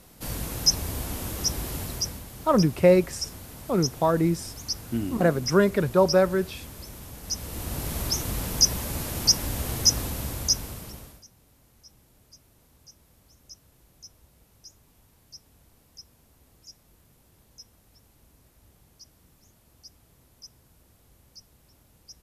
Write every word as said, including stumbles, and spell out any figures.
I don't do cakes. I don't do parties. Hmm. I'd have a drink, an adult beverage.